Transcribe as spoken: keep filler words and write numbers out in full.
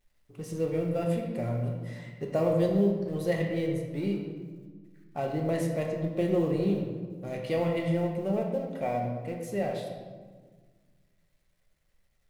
Precisa ver onde vai ficar, né? Eu tava vendo uns Airbnb ali mais perto do Pelourinho. Aqui é uma região que não é tão cara. O que é que você acha?